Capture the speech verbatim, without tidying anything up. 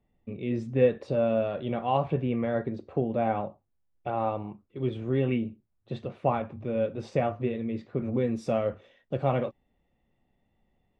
is that uh, you know, after the Americans pulled out, um, it was really just a fight that the the South Vietnamese couldn't win. So they kind of got